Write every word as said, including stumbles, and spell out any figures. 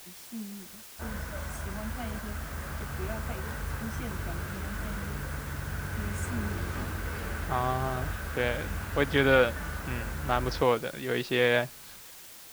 不细腻的，就是喜欢看一些就不要太粗线条，喜欢看一些很细腻的。啊，对，我觉得嗯蛮不错的，有一些